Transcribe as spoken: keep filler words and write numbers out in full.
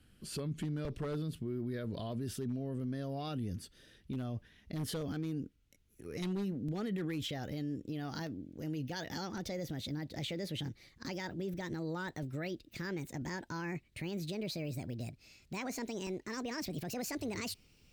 some female presence. We, we have obviously more of a male audience, you know. And so, I mean, and we wanted to reach out, and you know, I when we got, I'll, I'll tell you this much, and I, I shared this with Sean. I got, we've gotten a lot of great comments about our transgender series that we did. That was something, and, and I'll be honest with you, folks, it was something that I